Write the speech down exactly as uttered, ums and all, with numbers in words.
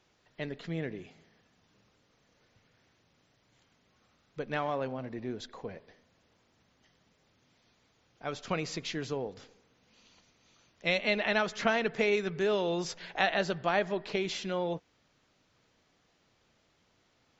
and the community. But now all I wanted to do is quit. I was twenty-six years old. And, and, and I was trying to pay the bills as a bivocational